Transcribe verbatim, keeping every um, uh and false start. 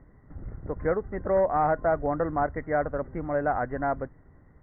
તો ખેડૂત મિત્રો, આ હતા ગોંડલ માર્કેટ યાર્ડ તરફથી મળેલા આજના